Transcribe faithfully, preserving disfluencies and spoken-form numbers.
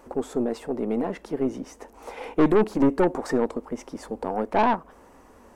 consommation des ménages qui résiste. Et donc il est temps pour ces entreprises qui sont en retard